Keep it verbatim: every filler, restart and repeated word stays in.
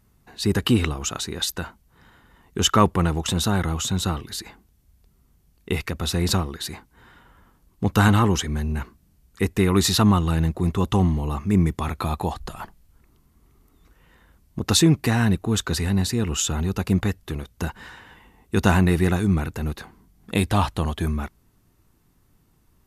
Siitä kihlausasiasta, jos kauppaneuvoksen sairaus sen sallisi. Ehkäpä se ei sallisi. Mutta hän halusi mennä, ettei olisi samanlainen kuin tuo Tommola Mimmiparkaa kohtaan. Mutta synkkä ääni kuiskasi hänen sielussaan jotakin pettynyttä, jota hän ei vielä ymmärtänyt, ei tahtonut ymmärtää.